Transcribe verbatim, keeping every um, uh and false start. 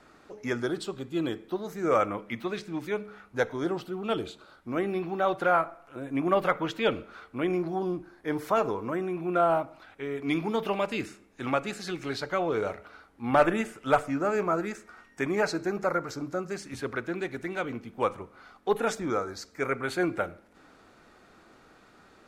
y el derecho que tiene todo ciudadano y toda institución de acudir a los tribunales. No hay ninguna otra, eh, ninguna otra cuestión, no hay ningún enfado, no hay ninguna, eh, ningún otro matiz. El matiz es el que les acabo de dar. Madrid, la ciudad de Madrid, tenía setenta representantes y se pretende que tenga veinticuatro. Otras ciudades que representan